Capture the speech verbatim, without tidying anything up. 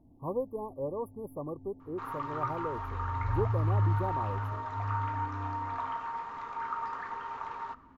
હવે ત્યાં એરોસને સમર્પિત એક સંગ્રહાલય છે જે તેના બીજા માળે છે.